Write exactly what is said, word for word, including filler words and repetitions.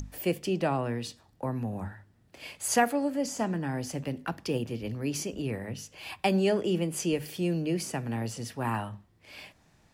fifty dollars or more. Several of the seminars have been updated in recent years, and you'll even see a few new seminars as well.